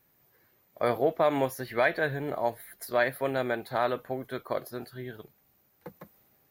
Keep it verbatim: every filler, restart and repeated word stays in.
Europa muss sich weiterhin auf zwei fundamentale Punkte konzentrieren.